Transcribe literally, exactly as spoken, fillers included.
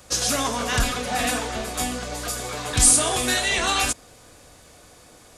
Drawn out hell. So many hearts.